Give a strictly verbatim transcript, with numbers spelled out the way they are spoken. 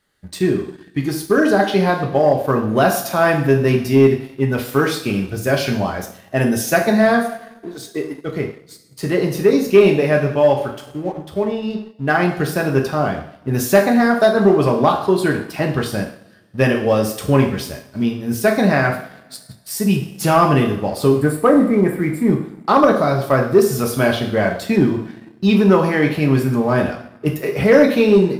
Two, because Spurs actually had the ball for less time than they did in the first game, possession-wise. And in the second half, it, okay, today in today's game, they had the ball for twenty-nine percent of the time. In the second half, that number was a lot closer to ten percent than it was twenty percent. I mean, in the second half, City dominated the ball. So despite it being a three two, I'm going to classify this as a smash and grab too, even though Harry Kane was in the lineup. It, it, Harry Kane